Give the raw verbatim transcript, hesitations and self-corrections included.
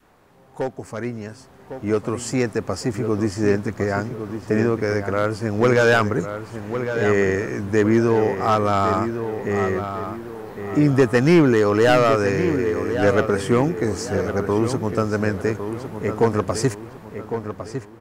Coco Fariñas y otros siete pacíficos disidentes que han tenido que declararse en huelga de hambre eh, debido a la eh, indetenible oleada de, de represión que se reproduce constantemente eh, contra el Pacífico.